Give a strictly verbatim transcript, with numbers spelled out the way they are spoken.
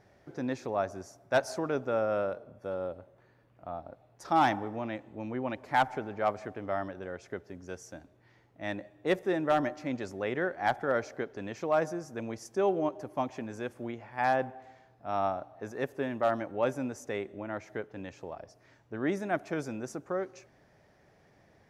Initializes, that's sort of the, the uh, time we want to, when we want to capture the JavaScript environment that our script exists in. And if the environment changes later, after our script initializes, then we still want to function as if we had, uh, as if the environment was in the state when our script initialized. The reason I've chosen this approach